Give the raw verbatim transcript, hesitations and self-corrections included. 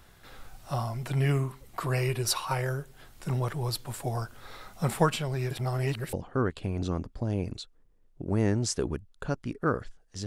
Um, the new grade is higher than what it was before. Unfortunately, it's non-age hurricanes on the plains, winds that would cut the earth